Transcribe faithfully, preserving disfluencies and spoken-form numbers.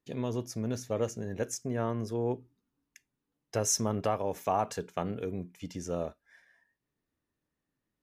immer so, zumindest war das in den letzten Jahren so, dass man darauf wartet, wann irgendwie dieser